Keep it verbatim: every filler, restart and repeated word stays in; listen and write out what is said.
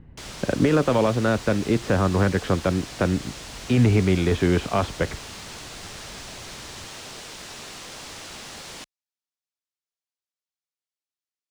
Millä tavalla sä näet tämän itse, Hannu Henriksson, tämän, tämän inhimillisyysaspektin?